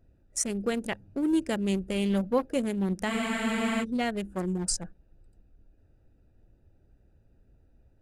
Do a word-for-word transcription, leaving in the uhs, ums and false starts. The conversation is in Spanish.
Se encuentra únicamente en los bosques de montaña de la isla de Formosa.